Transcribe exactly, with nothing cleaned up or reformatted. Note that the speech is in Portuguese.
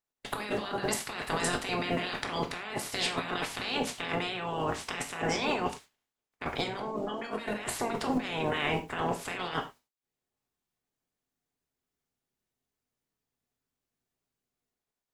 correr do lado da bicicleta, mas eu tenho medo dele aprontar, de se jogar na frente, que é meio estressadinho, e não, não me obedece muito bem, né? Então, sei lá.